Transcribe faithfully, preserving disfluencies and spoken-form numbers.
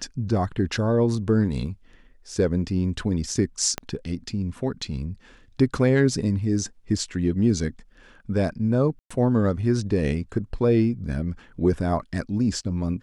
Doctor Charles Burney, seventeen twenty-six to eighteen fourteen, declares in his History of Music that no performer of his day could play them without at least a month